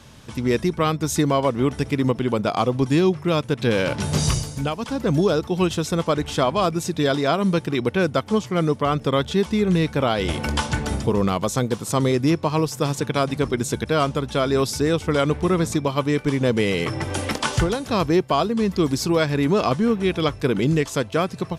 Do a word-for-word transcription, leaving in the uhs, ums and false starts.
ඇතිවී ඇති ප්‍රාන්ත සීමාවන් විවෘත කිරීම පිළිබඳ අරබුදය උග්‍ර අතට. නවතද මූ ඇල්කොහොල් ශ්වසන පරීක්ෂාව අද සිට යළි ආරම්භ කිරීමට දකුණු ඔස්ට්‍රේලියානු ප්‍රාන්ත රජය තීරණය කරයි. කොරෝනා වසංගත සමයේදී පහළොස් දහසකට අධික පිරිසකට අන්තර්ජාලය ඔස්සේ ඔස්ට්‍රේලියානු පුරවැසි භාවය පිරිනැමේ. ශ්‍රී ලංකාවේ පාර්ලිමේන්තුව විසිරුවා හැරීම අභියෝගයට ලක් කරමින් එක්සත් ජාතික